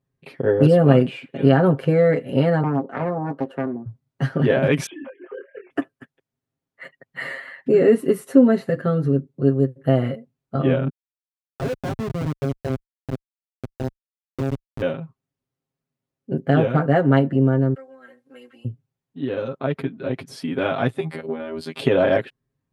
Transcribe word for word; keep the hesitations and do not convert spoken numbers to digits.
care as Yeah, like, much. yeah, I don't care, and I don't I don't want the trauma. Yeah, Like exactly. Yeah, it's it's too much that comes with with with that, Yeah. um Yeah. That Yeah. prob that might be my number one, maybe. Yeah, I could I could see that. I think when I was a kid, I act